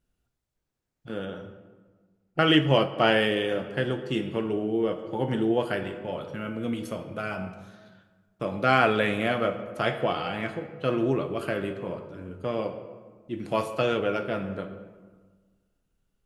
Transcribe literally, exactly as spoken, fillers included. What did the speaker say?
เออถ้ารีพอร์ตไปแบบให้ลูกทีมเขารู้แบบเขาก็ไม่รู้ว่าใครรีพอร์ตใช่ไหมมันก็มีสองด้านสองด้านอะไรเงี้ยแบบซ้ายขวาเงี้ยเขาจะรู้เหรอว่าใครรีพอร์ตเออก็อิมพอสเตอร์ไปแล้วกันแบบ